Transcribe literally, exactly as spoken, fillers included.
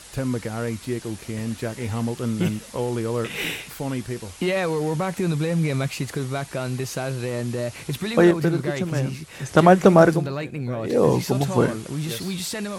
Tim McGarry, Jake O'Kane, Jackie Hamilton and all the other funny people. Yeah, we're, we're back doing the blame game actually. It's because we're back on this Saturday and uh, it's brilliant with Tim McGarry. Está mal tomar como... the lightning rod. Yo, he's so tall. We just, we just send him